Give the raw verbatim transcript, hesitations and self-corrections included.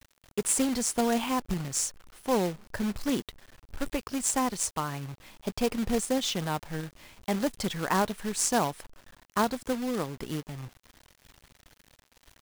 It seemed as though a happiness, full, complete, perfectly satisfying, had taken possession of her and lifted her out of herself, out of the world even.